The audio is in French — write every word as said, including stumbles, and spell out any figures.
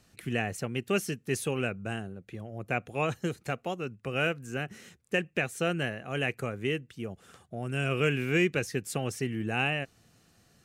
Mais toi, c'était sur le banc, là, puis on t'apporte une preuve disant telle personne a la COVID, puis on, on a un relevé parce que de son cellulaire.